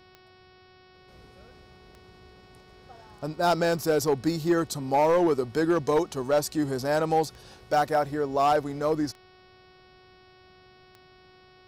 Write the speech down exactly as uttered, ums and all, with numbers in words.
And that man says he'll be here tomorrow with a bigger boat to rescue his animals. Back out here live, we know these